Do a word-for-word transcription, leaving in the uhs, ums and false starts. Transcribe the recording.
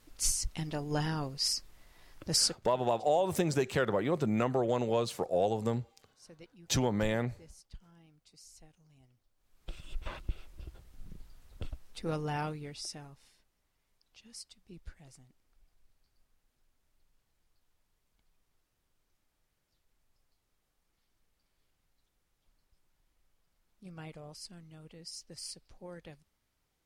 and allows the support. Blah, blah, blah. All the things they cared about. You know what the number one was for all of them? So that you to a man? This time to settle in. To allow yourself just to be present. You might also notice the support of